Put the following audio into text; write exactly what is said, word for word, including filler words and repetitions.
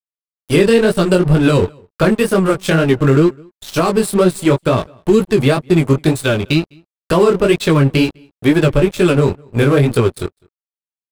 ఏదైనా సందర్భంలో కంటి సంరక్షణ నిపుణుడు స్ట్రాబిస్మస్ యొక్క పూర్తి వ్యాప్తిని గుర్తించడానికి కవర్ పరీక్ష వంటి వివిధ పరీక్షలను నిర్వహించవచ్చు.